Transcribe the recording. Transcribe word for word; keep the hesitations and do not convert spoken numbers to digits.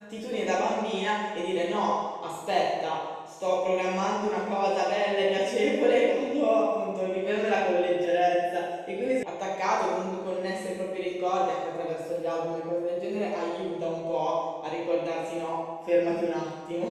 attitudine da bambina e dire no, aspetta, sto programmando una cosa bella e piacevole quando appunto vivermela con leggerezza, e quindi attaccato, comunque connesso ai propri ricordi anche attraverso gli album e cose del genere, aiuta un po' a ricordarsi no, fermati un attimo.